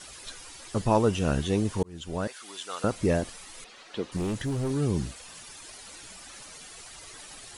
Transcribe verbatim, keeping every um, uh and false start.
Apologizing for his wife, who was not up yet, took me to her room.